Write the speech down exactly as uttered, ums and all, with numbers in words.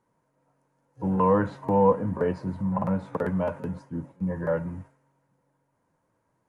The lower school embraces Montessori methods through kindergarten.